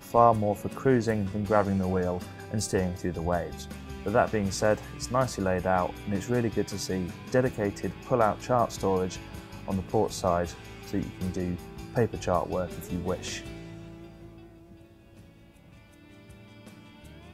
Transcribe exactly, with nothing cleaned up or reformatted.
far more for cruising than grabbing the wheel and steering through the waves. But that being said, it's nicely laid out and it's really good to see dedicated pull-out chart storage on the port side so that you can do paper chart work if you wish.